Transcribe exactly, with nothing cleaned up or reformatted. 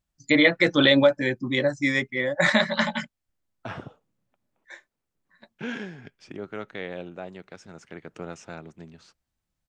Querías que tu lengua te detuviera así de que... Sí, yo creo que el daño que hacen las caricaturas a los niños.